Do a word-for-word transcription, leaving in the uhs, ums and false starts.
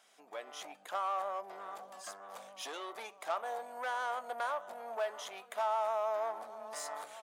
When she comes, she'll be coming round the mountain when she comes.